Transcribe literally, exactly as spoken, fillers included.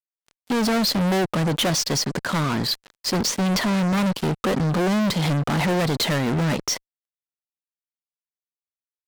He is also moved by the justice of the cause, since the entire monarchy of Britain belonged to him by hereditary right.